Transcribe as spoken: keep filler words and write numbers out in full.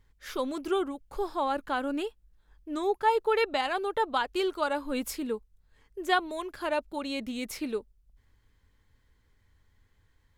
সমুদ্র রুক্ষ হওয়ার কারণে নৌকায় করে বেড়ানোটা বাতিল করা হয়েছিল, যা মন খারাপ করিয়ে দিয়েছিল।